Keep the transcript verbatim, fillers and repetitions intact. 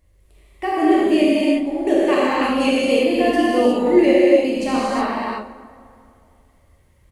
Các huấn luyện viên cũng được tạo điều kiện để nâng cao trình độ huấn luyện, tuyển chọn đào tạo.